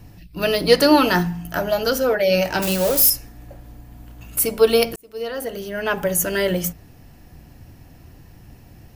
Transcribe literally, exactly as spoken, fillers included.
Bueno, yo tengo una, hablando sobre amigos. Si, puli- si pudieras elegir una persona de la historia